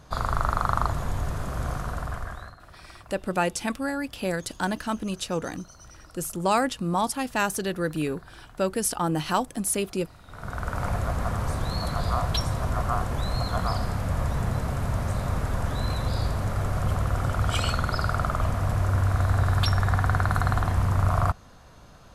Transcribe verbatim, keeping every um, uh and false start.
that provide temporary care to unaccompanied children. This large, multifaceted review focused on the health and safety of